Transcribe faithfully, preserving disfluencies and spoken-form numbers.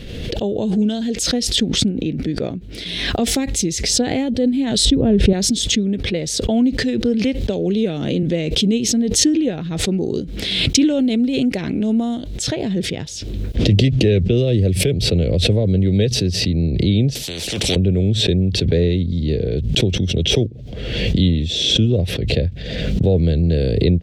over et hundrede og halvtreds tusind indbyggere. Og faktisk så er den her syvoghalvfjerdsende plads oven i købet lidt dårligere, end hvad kineserne tidligere har formået. De lå nemlig engang nummer treoghalvfjerds. Det gik bedre i halvfemserne, og så var man jo med til sin eneste slutrunde nogensinde tilbage i to tusind og to i Sydafrika, hvor man endte